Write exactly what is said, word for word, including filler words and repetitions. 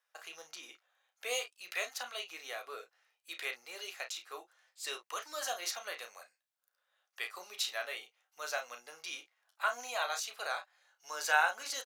सानाखैमोन दि बे इभेन्ट सामलायगिरियाबो इभेन्टनि रैखाथिखौ जोबोद मोजाङै सामलायदोंमोन। बेखौ मिथिनानै मोजां मोनदों दि आंनि आलासिफोरा मोजाङै जोथोन